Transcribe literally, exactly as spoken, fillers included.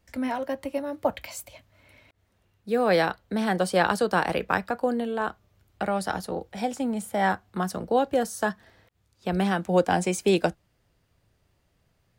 me alkaa tekemään podcastia. Joo, ja mehän tosiaan asutaan eri paikkakunnilla. Roosa asuu Helsingissä ja mä asun Kuopiossa. Ja mehän puhutaan siis viikot